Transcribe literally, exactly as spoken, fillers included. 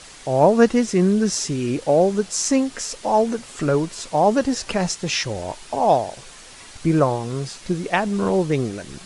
All that is in the sea, all that sinks, all that floats, all that is cast ashore, all belongs to the Admiral of England.